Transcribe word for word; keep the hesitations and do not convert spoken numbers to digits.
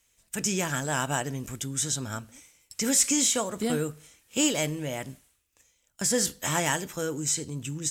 Fordi jeg har aldrig arbejdet med en producer som ham. Det var skide sjovt at prøve. Ja. Helt anden verden. Og så har jeg aldrig prøvet at udsende en jule